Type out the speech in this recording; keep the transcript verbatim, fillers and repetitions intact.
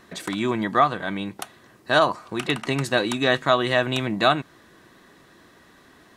It's for you and your brother. I mean, hell, we did things that you guys probably haven't even done.